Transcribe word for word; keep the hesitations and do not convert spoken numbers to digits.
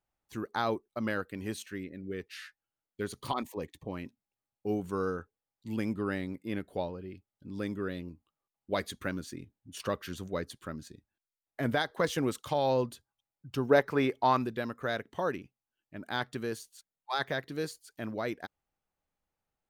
throughout American history in which there's a conflict point over lingering inequality and lingering white supremacy and structures of white supremacy. And that question was called directly on the Democratic Party, and activists, Black activists and white